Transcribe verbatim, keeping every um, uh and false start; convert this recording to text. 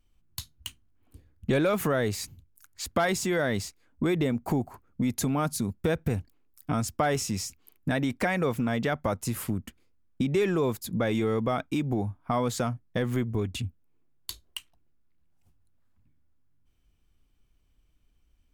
Jollof rice, spicy rice wey dem cook with tomato, pepper and spices na the kind of Naija party food. E dey loved by Yoruba, Igbo, Hausa, everybody.